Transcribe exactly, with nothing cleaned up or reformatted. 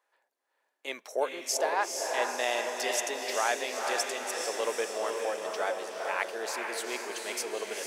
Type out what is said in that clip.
important stat, and then distant driving distance is a little bit more important than driving accuracy this week, which makes a little bit of